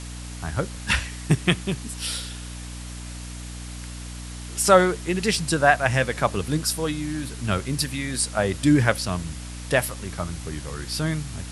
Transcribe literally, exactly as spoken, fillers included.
I hope. So, in addition to that, I have a couple of links for you. No interviews. I do have some definitely coming for you very soon. I